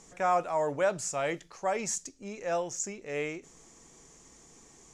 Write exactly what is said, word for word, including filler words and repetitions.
Check out our website, Christ E L C A